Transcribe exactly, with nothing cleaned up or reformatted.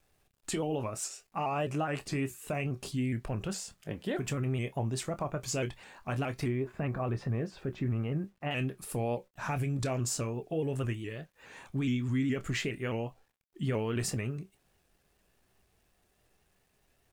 to all of us, I'd like to thank you, Pontus. Thank you. For joining me on this wrap-up episode. I'd like to thank our listeners for tuning in and for having done so all over the year. We really appreciate your your listening.